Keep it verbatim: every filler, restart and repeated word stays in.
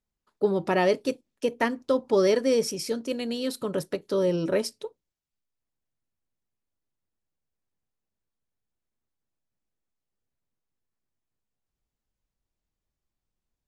como para ver qué, qué tanto poder de decisión tienen ellos con respecto del resto.